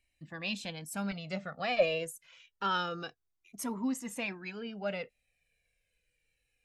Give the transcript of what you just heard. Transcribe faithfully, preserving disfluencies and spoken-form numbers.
information in so many different ways. Um, so who's to say really what it